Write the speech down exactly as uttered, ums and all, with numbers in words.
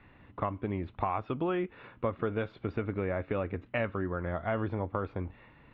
companies possibly, but for this specifically, I feel like it's everywhere now. Every single person